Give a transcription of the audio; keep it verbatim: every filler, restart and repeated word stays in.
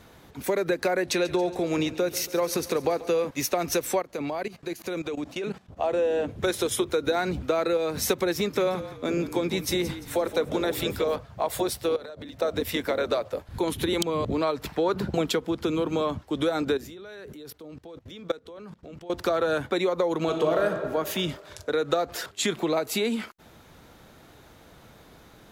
fără de care cele două comunități trebuiau să străbată distanțe foarte mari, extrem de util. Are peste o sută de ani, dar se prezintă în condiții foarte bune, fiindcă a fost reabilitat de fiecare dată. Construim un alt pod, am început în urmă cu doi ani de zile. Este un pod din beton, un pod care, în perioada următoare, va fi redat circulației.